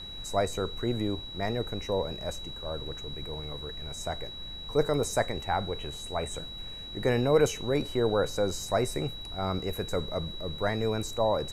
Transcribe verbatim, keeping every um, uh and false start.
Slicer, Preview, Manual Control, and S D card, which we'll be going over in a second. Click on the second tab, which is Slicer. You're going to notice right here where it says Slicing, um, if it's a, a, a brand new install, it's